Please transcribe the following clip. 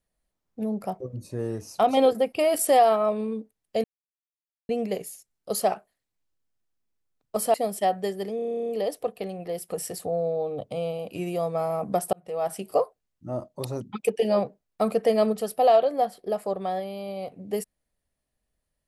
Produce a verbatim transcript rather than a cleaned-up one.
Nunca. Entonces, A menos de que sea mm, en inglés. O sea, o sea, opción sea desde el inglés, porque el inglés pues es un eh, idioma bastante básico. ah, o sea, Aunque tenga, aunque tenga muchas palabras, la, la forma de, de